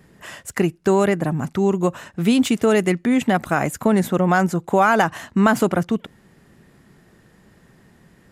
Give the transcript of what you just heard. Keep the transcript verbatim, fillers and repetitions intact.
Scrittore, drammaturgo, vincitore del Büchner Prize con il suo romanzo Koala, ma soprattutto